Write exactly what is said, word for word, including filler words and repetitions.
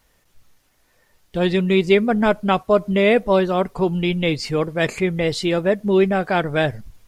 Doeddwn i ddim yn adnabod neb oedd o'r cwmni neithiwr, felly wnes i yfed mwy nag arfer.